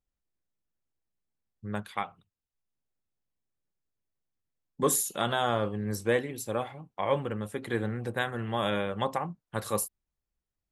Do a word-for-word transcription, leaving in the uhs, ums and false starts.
معاك حق. بص، انا بالنسبه لي بصراحه عمر ما فكره ان انت تعمل م- آه، مطعم هتخسر.